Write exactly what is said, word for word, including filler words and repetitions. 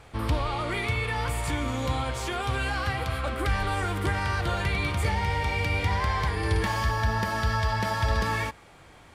Quarried us to watch of light, a grammar of gravity, day and night.